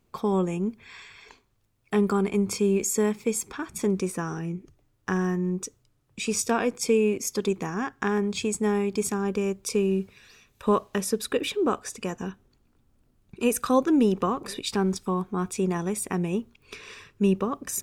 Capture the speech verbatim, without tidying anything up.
calling and gone into surface pattern design, and she started to study that, and she's now decided to put a subscription box together. It's called the Me Box, which stands for Martine Ellis, M E, Me Box,